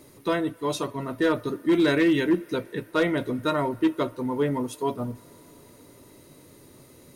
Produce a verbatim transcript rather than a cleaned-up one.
botaanikaosakonna teadur Ülle Reier ütleb, et taimed on tänavu pikalt oma võimalust oodanud.